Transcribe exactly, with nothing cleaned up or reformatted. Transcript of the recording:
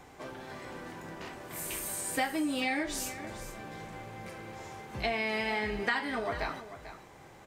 Seven years, and that didn't work out.